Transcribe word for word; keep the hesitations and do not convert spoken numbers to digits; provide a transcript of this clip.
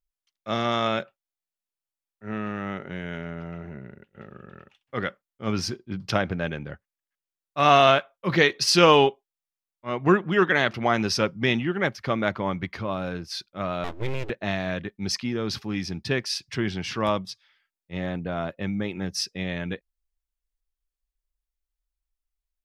Uh, uh, okay. I was typing that in there. Uh, okay. So, uh, we're, we are going to have to wind this up. Man, you're going to have to come back on because, uh, we need to add mosquitoes, fleas, and ticks, trees and shrubs, and, uh, and maintenance and